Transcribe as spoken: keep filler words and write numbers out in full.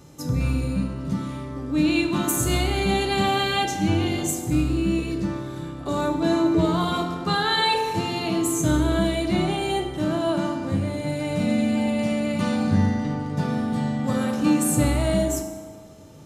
We, we will sit at his feet, or we'll walk by his side in the way. What he says